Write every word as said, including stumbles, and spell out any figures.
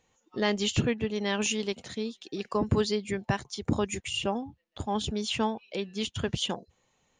L'industrie de l'énergie électrique est composée d'une partie production, transmission et distribution.